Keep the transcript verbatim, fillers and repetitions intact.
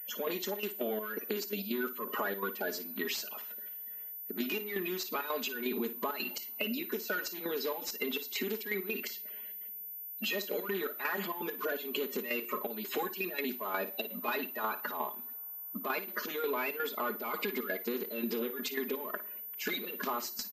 twenty twenty-four is the year for prioritizing yourself. Begin your new smile journey with Byte, and you could start seeing results in just two to three weeks. Just order your at-home impression kit today for only fourteen ninety-five at byte dot com. Byte clear liners are doctor-directed and delivered to your door. Treatment costs